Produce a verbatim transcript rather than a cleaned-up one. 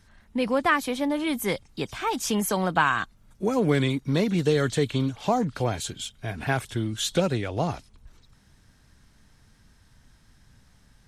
美国大学生的日子也太轻松了吧？ Well, Winnie, maybe they are taking hard classes and have to study a lot.